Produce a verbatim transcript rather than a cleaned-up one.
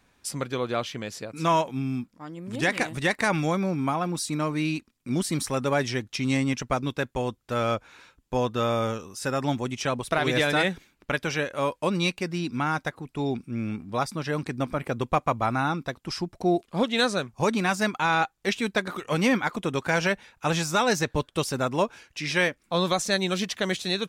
smrdelo ďalší mesiac. No, m- vďaka, vďaka môjmu malému synovi musím sledovať, že či nie je niečo padnuté pod, pod sedadlom vodiča alebo spolujazca. Pretože on niekedy má takú tú vlastnosť, že on keď napríklad dopápa banán, tak tú šupku hodí na zem. Hodí na zem a ešte tak, neviem ako to dokáže, ale že zaleze pod to sedadlo, čiže... On vlastne ani nožičkami ešte